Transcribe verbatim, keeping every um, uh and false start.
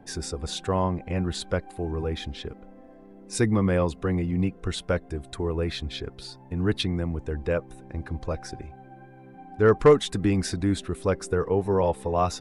of a strong and respectful relationship. Sigma males bring a unique perspective to relationships, enriching them with their depth and complexity. Their approach to being seduced reflects their overall philosophy